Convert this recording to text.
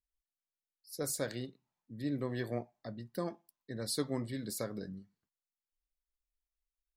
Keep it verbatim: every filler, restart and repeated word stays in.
Sassari, ville d'environ habitants, est la seconde ville de Sardaigne.